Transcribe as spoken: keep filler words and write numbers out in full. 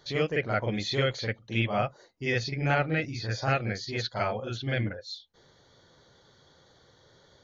de la comissió executiva i designar-ne i cessar-ne, si escau, els membres.